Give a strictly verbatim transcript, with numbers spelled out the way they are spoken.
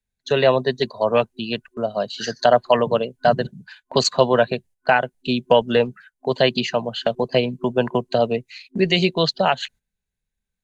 Actually আমাদের যে ঘরোয়া ক্রিকেট গুলা হয় সেসব তারা ফলো করে, তাদের খোঁজ খবর রাখে, কার কি প্রবলেম, কোথায় কি সমস্যা, কোথায় ইমপ্রুভমেন্ট করতে হবে। বিদেশি কোচ তো